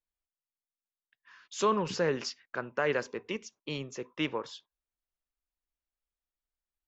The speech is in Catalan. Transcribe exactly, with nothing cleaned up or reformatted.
Són ocells cantaires petits i insectívors.